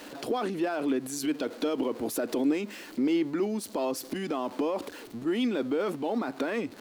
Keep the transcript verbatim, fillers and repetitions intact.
Trois-Rivières le dix-huit octobre pour sa tournée « Mes blues passent plus dans la porte ». Breen Leboeuf, bon matin.